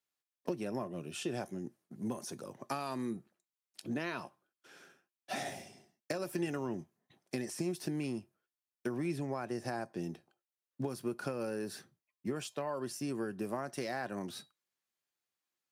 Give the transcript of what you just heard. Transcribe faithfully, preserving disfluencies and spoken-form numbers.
Oh yeah, long ago. This shit happened months ago. Um, now, elephant in the room, and it seems to me the reason why this happened was because your star receiver Devontae Adams